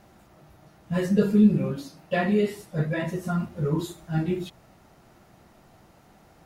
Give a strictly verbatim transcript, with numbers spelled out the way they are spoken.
As the film rolls, Thaddeus advances on Rose and is shot.